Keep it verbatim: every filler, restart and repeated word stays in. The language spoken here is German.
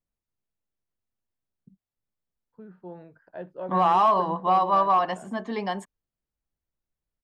Prüfung als Organisation. Wow, wow, wow, wow. Das ist natürlich ein ganz